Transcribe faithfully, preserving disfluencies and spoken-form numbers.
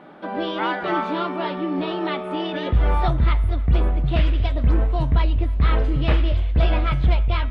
With it, them genre, you name I did it. So hot, sophisticated, got the roof on fire cause I created. Later hot track, got